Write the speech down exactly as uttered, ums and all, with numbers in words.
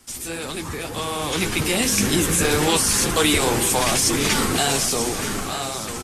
The Olympi uh, Olympic Games is the most superior for us, and so. Uh